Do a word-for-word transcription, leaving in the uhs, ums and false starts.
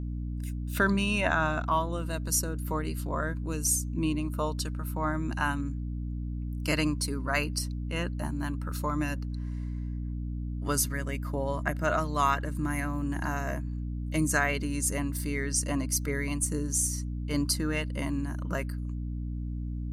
For me, uh, all of episode forty-four was meaningful to perform. Um, getting to write it and then perform it was really cool. I put a lot of my own uh, anxieties and fears and experiences into it, and like